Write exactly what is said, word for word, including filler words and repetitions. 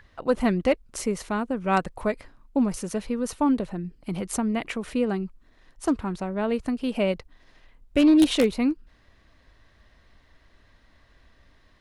With him, Dick, says father, rather quick, almost as if he was fond of him, and had some natural feeling. Sometimes I really think he had. Been any shooting?